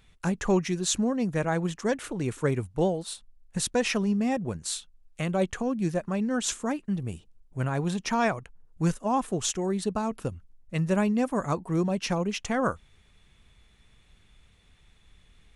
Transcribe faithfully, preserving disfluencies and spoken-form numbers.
I told you this morning that I was dreadfully afraid of bulls, especially mad ones, and I told you that my nurse frightened me when I was a child with awful stories about them, and that I never outgrew my childish terror.